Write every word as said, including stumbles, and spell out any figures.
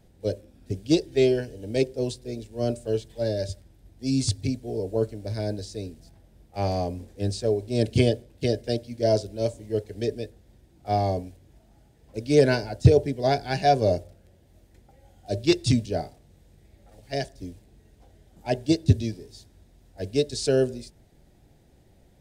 But to get there and to make those things run first class, these people are working behind the scenes. Um, and so, again, can't, can't thank you guys enough for your commitment. Um, again, I, I tell people I, I have a, a get-to job. I don't have to. I get to do this. I get to serve these